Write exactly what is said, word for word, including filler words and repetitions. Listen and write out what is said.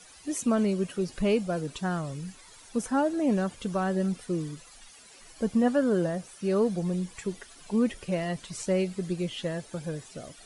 This money, which was paid by the town, was hardly enough to buy them food, but nevertheless the old woman took good care to save the bigger share for herself.